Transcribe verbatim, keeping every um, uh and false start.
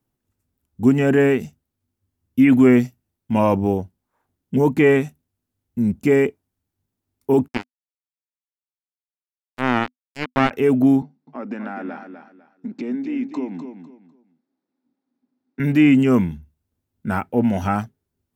gụnyere igwe ma ọ bụ nwoke nke oke ịgba egwu ọdịnala nke ndị ikom, ndị inyom na ụmụ ha.